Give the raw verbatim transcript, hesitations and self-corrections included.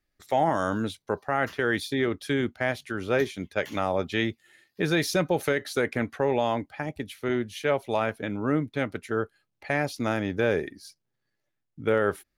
Farms' proprietary C O two pasteurization technology is a simple fix that can prolong packaged food shelf life in room temperature past ninety days. Their